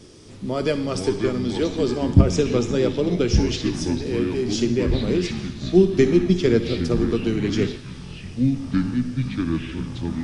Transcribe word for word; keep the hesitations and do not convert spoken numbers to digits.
Madem master planımız yok, o zaman parsel bazında yapalım da şu iş gitsin. E, şimdi yapamayız. Bu demir bir kere tabuda dövülecek. Bu demir bir kere tabuda